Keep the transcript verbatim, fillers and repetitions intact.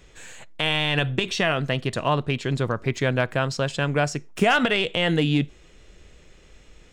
And a big shout out and thank you to all the patrons over at patreon.com slash Tom Grassi Comedy and the YouTube